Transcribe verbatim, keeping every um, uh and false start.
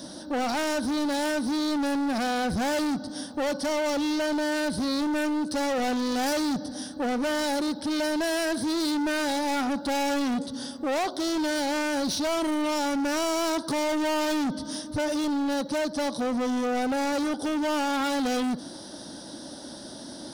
وعافنا فيمن عافيت وتولنا فيمن توليت وبارك لنا فيما أعطيت وقنا شر ما قضيت فإنك تقضي ولا يقضى عليك